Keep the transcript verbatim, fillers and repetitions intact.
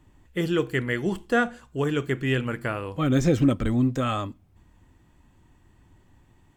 ¿Es lo que me gusta o es lo que pide el mercado? Bueno, esa es una pregunta